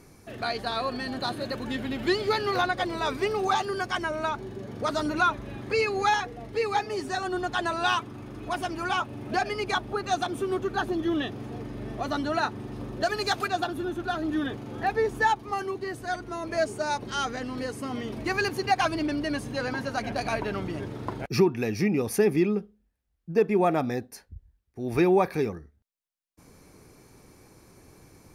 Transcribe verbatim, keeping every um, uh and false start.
Bah ça mais nous t'a souhaité pour qu'il vienne venir nous là dans canal là, venir ouais nous dans canal là. Watandou là, puis ouais, puis ouais misère nous dans canal là. Watandou là, Dominique a prêté ça sur nous toute la journée. Watandou là, Dominique a prêté ça sur nous toute la journée. Et puis simplement nous qui seulement Bessap avec nous mes amis. Que Philippe si t'es venir même demain si t'es mais c'est ça qui t'a arrêté nous bien. Jodelin Junior Saint-Ville depuis Wanamet pour V O A Créole.